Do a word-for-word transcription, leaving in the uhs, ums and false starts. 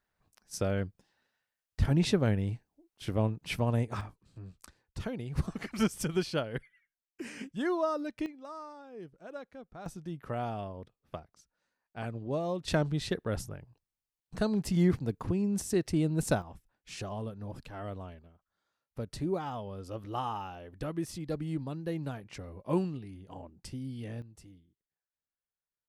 So, Tony Schiavone, Schiavone, Schiavone, oh, Tony, welcome us to the show. You are looking live at a capacity crowd. Facts. And World Championship Wrestling. Coming to you from the Queen City in the South, Charlotte, North Carolina. For two hours of live W C W Monday Nitro only on T N T.